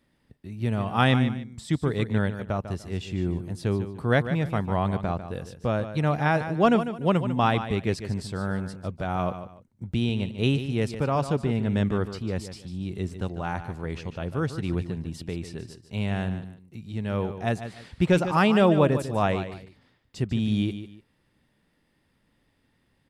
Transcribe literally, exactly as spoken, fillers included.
you know, I'm super ignorant about this issue, and so correct me if I'm wrong about this, but, you know, as one of one of my biggest concerns about being an atheist, but also being a member of T S T, is the lack of racial diversity within these spaces. And, you know, as because I know what it's like to be